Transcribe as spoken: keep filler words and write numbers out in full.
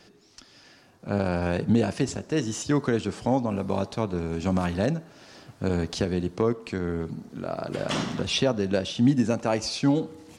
euh, mais a fait sa thèse ici au Collège de France, dans le laboratoire de Jean-Marie Laine, euh, qui avait à l'époque euh, la, la, la chaire de la chimie des interactions